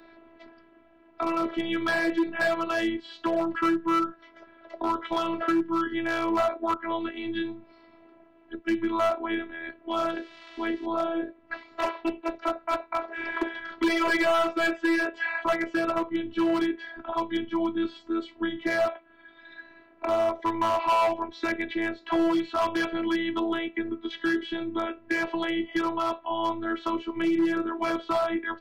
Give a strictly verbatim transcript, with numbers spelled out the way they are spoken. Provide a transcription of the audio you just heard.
I don't know, can you imagine having a stormtrooper or a clone trooper, you know, like working on the engine? It'd be like, wait a minute, what? Wait, what? But anyway, guys, that's it. Like I said, I hope you enjoyed it. I hope you enjoyed this this recap uh, from my haul from Second Chance Toys. I'll definitely leave a link in the description, but definitely hit them up on their social media, their website, everything.